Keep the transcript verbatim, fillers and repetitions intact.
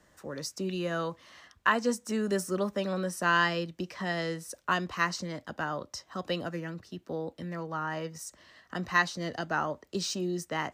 for the studio. I just do this little thing on the side because I'm passionate about helping other young people in their lives. I'm passionate about issues that